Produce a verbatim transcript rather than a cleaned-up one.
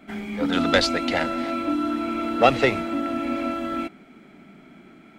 They'll do the best they can. One thing.